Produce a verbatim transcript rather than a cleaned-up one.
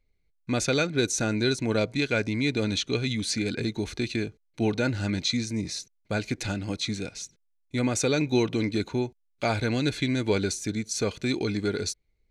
مثلا رد سندرز مربی قدیمی دانشگاه یو سی ال ای گفته که بردن همه چیز نیست بلکه تنها چیز است. یا مثلا گوردون گکو قهرمان فیلم وال استریت ساخته الیور است